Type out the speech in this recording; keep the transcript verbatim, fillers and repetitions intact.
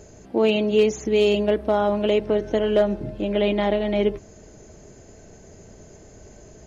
ஓ என் இயேசுவே, எங்கள் பாவங்களை பொறுத்தருளும், எங்களை நரக நெருப்பு